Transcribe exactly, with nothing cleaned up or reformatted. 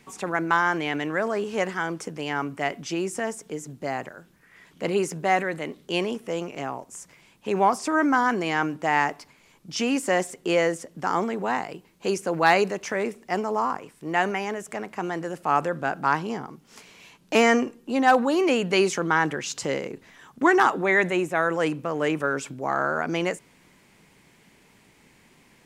It's to remind them and really hit home to them that Jesus is better, that he's better than anything else. He wants to remind them that Jesus is the only way. He's the way, the truth, and the life. No man is going to come unto the Father but by him. And, you know, we need these reminders too. We're not where these early believers were. I mean, it's